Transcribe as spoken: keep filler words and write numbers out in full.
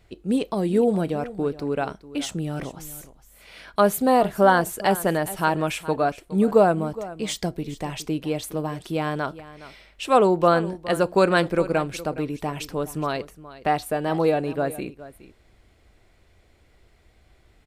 Mi a jó magyar kultúra, és mi a rossz? A Smer Hlas es en es hármas fogat nyugalmat és stabilitást ígér Szlovákiának. S valóban ez a kormányprogram stabilitást hoz majd. Persze nem olyan igazi.